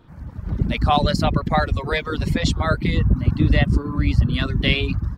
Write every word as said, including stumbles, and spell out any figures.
They call this upper part of the river the fish market, and they do that for a reason. The other day,